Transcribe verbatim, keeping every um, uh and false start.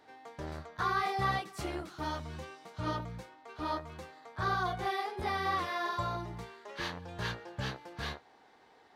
I like to hop, hop, hop, up and down.